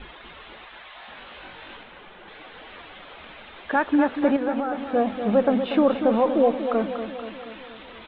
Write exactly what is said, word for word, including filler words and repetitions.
Как мне авторизоваться в этом чертово окко?